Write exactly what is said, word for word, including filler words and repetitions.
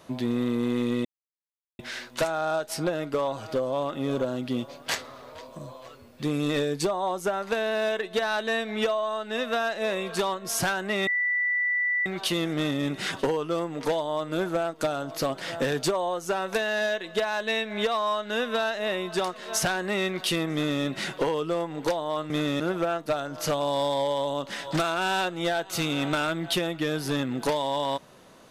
دی قتل گاه دایرگی دی اجازه ور گلم یانı ve ey can senin kimin oğlum kanı ve kaltan ecaze ver gelim yanı ve ey can senin kimin oğlum kanı ve kaltan ben yetimem ki gözüm kan